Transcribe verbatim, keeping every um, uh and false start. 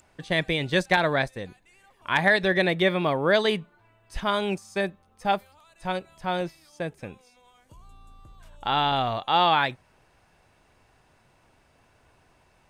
champion just got arrested. I heard they're gonna give him a really tongue tough tongue tongue sentence. Oh, oh, I.